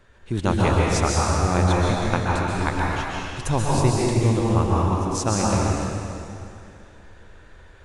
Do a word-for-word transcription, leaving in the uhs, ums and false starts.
He was not yet inside the provider's active package. The thought seemed to run upon him with anxiety.